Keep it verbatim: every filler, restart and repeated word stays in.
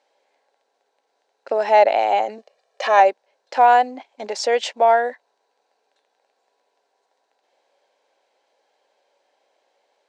go ahead and type ton in the search bar.